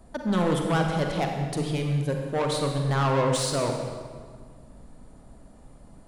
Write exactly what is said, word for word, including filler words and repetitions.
God knows what had happened to him in the course of an hour or so.